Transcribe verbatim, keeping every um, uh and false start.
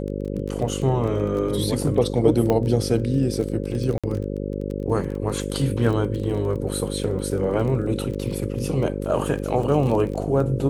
Franchement, euh, c'est cool parce qu'on va devoir bien s'habiller et ça fait plaisir en vrai. Ouais, moi je kiffe bien m'habiller en vrai pour sortir, c'est vraiment le truc qui me fait plaisir. Mais après, en vrai, on aurait quoi d'autre